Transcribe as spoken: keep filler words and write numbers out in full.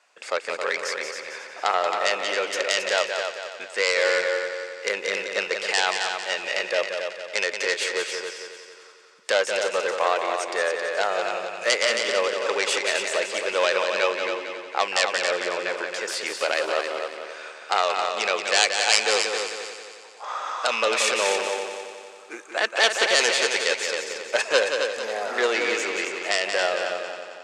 It fucking breaks me. Um, and, you know, to end up there in, in, in the camp and end up in a ditch with dozens of other bodies dead. Um, and, and, you know, the way she ends, like, even though I don't know you, I'll never know you, I'll never kiss you, but I love you. Um, you know, that kind of emotional, that, that's the kind of shit that gets me really easily. And, um,